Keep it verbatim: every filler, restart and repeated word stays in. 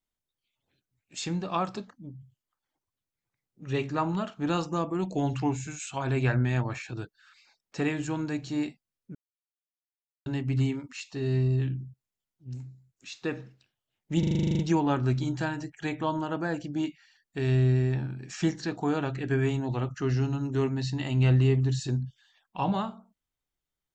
Şimdi artık reklamlar biraz daha böyle kontrolsüz hale gelmeye başladı. Televizyondaki ne bileyim işte işte videolardaki, internetteki reklamlara belki bir eee, filtre koyarak ebeveyn olarak çocuğunun görmesini engelleyebilirsin. Ama